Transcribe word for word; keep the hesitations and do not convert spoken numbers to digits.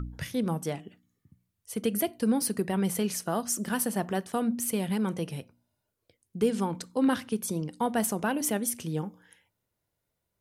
primordial. C'est exactement ce que permet Salesforce grâce à sa plateforme C R M intégrée. Des ventes au marketing en passant par le service client,